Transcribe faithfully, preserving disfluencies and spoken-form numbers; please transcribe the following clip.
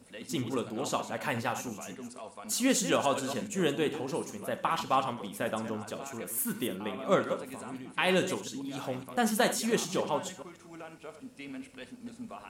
进步了多少？来看一下数据。七月十九号之前，巨人队投手群在八十八场比赛当中缴出了 四点零二 的防御率，挨了九十一轰。但是在七月十九号之